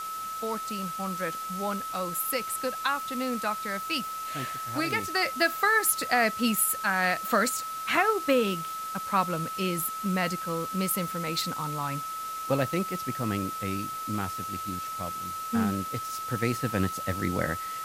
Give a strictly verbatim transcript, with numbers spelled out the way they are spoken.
fourteen hundred, one oh six. Good afternoon, Doctor Afif. Thank you for having We'll get me. to the, the first uh, piece uh, first. How big a problem is medical misinformation online? Well, I think it's becoming a massively huge problem, mm. and it's pervasive and it's everywhere.